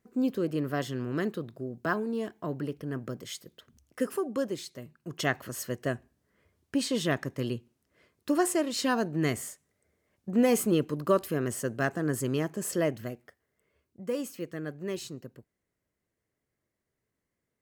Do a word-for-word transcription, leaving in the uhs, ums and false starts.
нито един важен момент от глобалния облик на бъдещето. Какво бъдеще очаква света? Пише Жак Атали. Това се решава днес. Днес ние подготвяме съдбата на Земята след век. Действията на днешните поколения